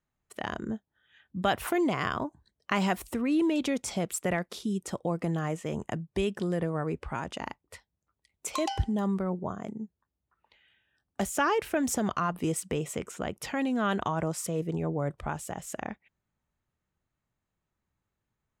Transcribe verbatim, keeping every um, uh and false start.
them. But for now, I have three major tips that are key to organizing a big literary project. Tip number one. Aside from some obvious basics like turning on autosave in your word processor,